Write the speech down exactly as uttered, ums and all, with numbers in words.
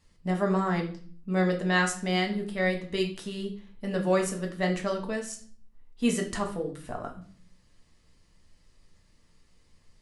"Never mind," murmured the masked man who carried the big key in the voice of a ventriloquist. "He's a tough old fellow."